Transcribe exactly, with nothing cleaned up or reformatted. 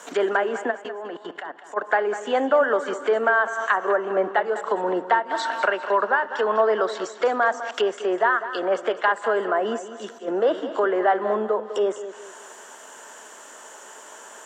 del maíz nativo mexicano, fortaleciendo los sistemas agroalimentarios comunitarios. Recordar que uno de los sistemas que se da, en este caso el maíz, y que México le da al mundo es